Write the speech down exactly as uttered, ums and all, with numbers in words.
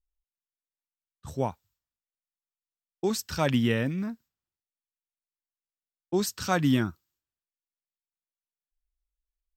trois. Australienne, Australien.